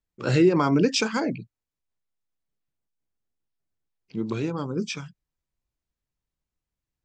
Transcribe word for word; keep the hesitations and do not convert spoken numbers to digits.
هي ما عملتش حاجة. يبقى هي ما عملتش حاجة.